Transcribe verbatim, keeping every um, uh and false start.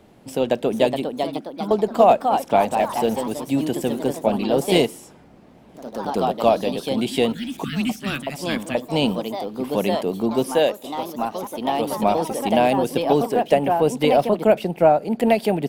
So Datuk Jaggi told the court his client's absence was due to cervical spondylosis. Told the court that the condition could be threatening, according to a Google search. Rosmah, sixty-nine, was supposed to attend the first day of her corruption trial in connection with the